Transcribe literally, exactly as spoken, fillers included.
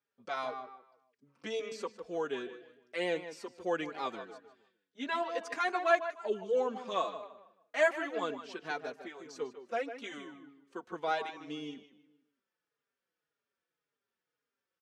about being supported and supporting others. You know, it's kind of like a warm hug. Everyone should have that feeling. So thank you for providing me